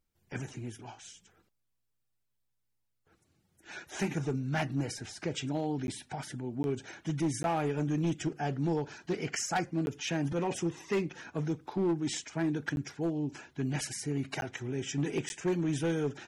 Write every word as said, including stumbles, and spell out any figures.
everything is lost. Think of the madness of sketching all these possible words, the desire and the need to add more, the excitement of chance, but also think of the cool restraint, the control, the necessary calculation, the extreme reserve